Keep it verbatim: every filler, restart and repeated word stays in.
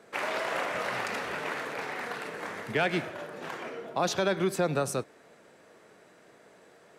Գագիկ, աշխարհագրության դասա։